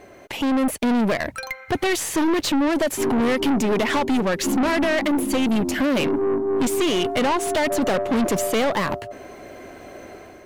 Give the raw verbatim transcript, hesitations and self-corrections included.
payments anywhere. But there's so much more that Square can do to help you work smarter and save you time. You see, it all starts with our point of sale app.